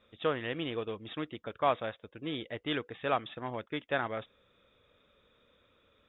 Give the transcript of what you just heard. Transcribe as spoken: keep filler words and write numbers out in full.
traditsiooniline minikodu, mis nutikalt kaasajastatud nii, et tillukesse elamisse mahuvad kõik tänapäevast